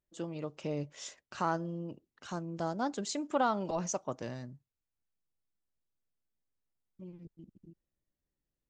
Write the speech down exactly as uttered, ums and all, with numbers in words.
좀 이렇게 간, 간단한 좀 심플한 거 했었거든. 음,